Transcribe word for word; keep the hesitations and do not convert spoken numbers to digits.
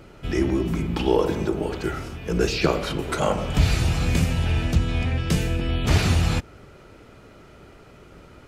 There will be blood in the water, and the sharks will come.